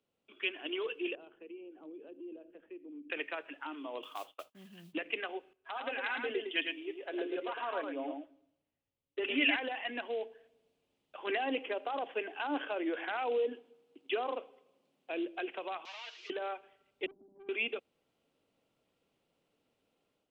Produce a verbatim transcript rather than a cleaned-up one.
يمكن أن يؤذي الآخرين أو يؤدي إلى تخريب الممتلكات العامة والخاصة. لكنه هذا العامل الجديد الذي ظهر اليوم دليل على أنه هنالك طرف آخر يحاول جر التظاهرات إلى يريد